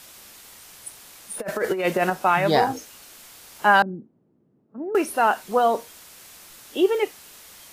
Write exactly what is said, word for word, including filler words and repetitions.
separately identifiable. Yes. Um, I always thought, well, even if